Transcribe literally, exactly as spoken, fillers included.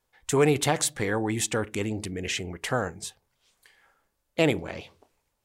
to any taxpayer where you start getting diminishing returns. Anyway,